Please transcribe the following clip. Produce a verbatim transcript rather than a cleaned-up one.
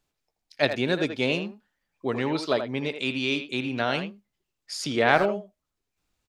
at the end of the game, when it was like minute eighty-eight, eighty-nine, Seattle